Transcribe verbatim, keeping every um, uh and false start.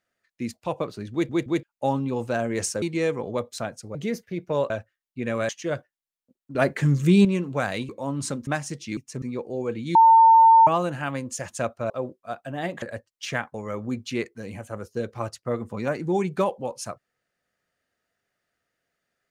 these pop-ups, these widgets wid, wid, on your various social media or websites, or it gives people a, you know, extra like convenient way on some message you to something you're already using, rather than having to set up a, a, an a chat or a widget that you have to have a third-party program for. You know, you've already got WhatsApp.